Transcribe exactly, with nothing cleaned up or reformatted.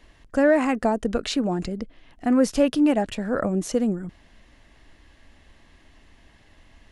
Clara had got the book she wanted, and was taking it up to her own sitting room.